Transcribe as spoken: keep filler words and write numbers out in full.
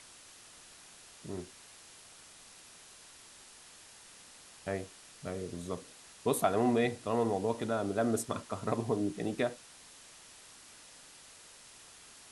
مم. ايوه، ايوه بالظبط. بص على العموم ايه، طالما الموضوع كده ملمس مع الكهرباء والميكانيكا.